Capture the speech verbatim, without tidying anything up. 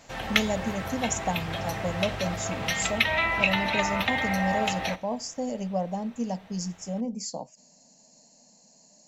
Nella direttiva stampa per l'open source erano presentate numerose proposte riguardanti l'acquisizione di software.